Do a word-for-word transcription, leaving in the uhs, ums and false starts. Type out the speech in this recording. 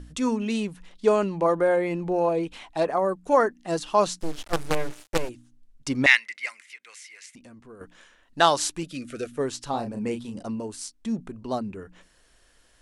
do leave yon barbarian boy at our court as hostage of their faith," demanded young Theodosius the emperor, now speaking for the first time and making a most stupid blunder.